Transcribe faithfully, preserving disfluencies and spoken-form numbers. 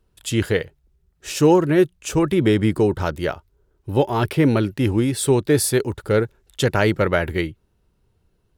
چیخے، شور نے چھوٹی بے بی کو اٹھا دیا۔ وہ آنکھیں ملتی ہوئی سوتے سے اٹھ کر چٹائی پر بیٹھ گئی۔